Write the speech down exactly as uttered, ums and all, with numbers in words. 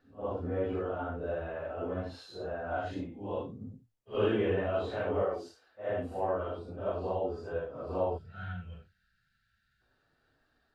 of the major, and uh, I went uh, actually well, Bolivia. Then that was kind of where I was heading for. I was, I was always, uh, I was always.